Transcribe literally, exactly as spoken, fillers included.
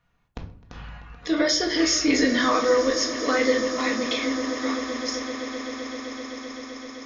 The rest of his season, however, was blighted by mechanical problems.